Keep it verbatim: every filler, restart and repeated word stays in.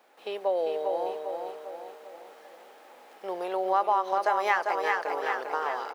พี่โบหนูไม่รู้ว่าบอสเขาจะไม่อยากแต่งงานกับหนูหรือเปล่า